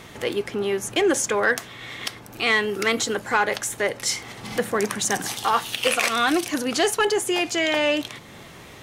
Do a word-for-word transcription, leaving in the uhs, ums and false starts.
that you can use in the store and mention the products that the forty percent off is on, because we just went to C H A